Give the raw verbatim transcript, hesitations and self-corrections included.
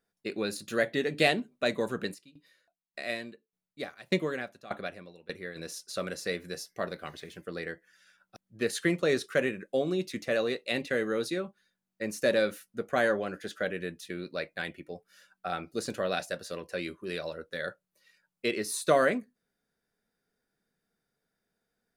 It was directed again by Gore Verbinski. And yeah, I think we're going to have to talk about him a little bit here in this. So I'm going to save this part of the conversation for later. Uh, the screenplay is credited only to Ted Elliott and Terry Rossio instead of the prior one, which was credited to like nine people. Um, listen to our last episode. I'll tell you who they all are there. It is starring